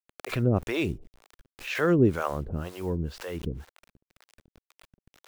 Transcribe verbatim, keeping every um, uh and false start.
It cannot be. Surely, Valentine, you are mistaken.